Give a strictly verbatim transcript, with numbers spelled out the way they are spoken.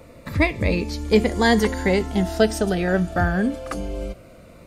Crit rate. If it lands a crit, inflicts a layer of burn.